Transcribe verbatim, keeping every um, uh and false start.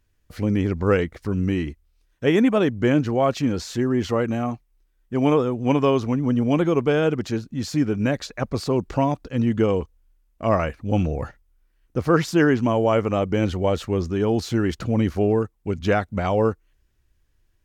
Definitely need a break from me. Hey, anybody binge watching a series right now? You know, one of the, one of those when when you want to go to bed, but you you see the next episode prompt and you go, all right, one more. The first series my wife and I binge watched was the old series twenty-four with Jack Bauer.